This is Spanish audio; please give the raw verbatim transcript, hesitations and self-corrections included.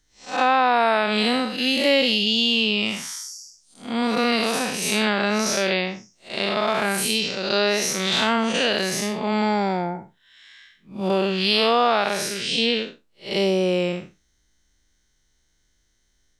Ah, y ahí. Como volvió a ir eh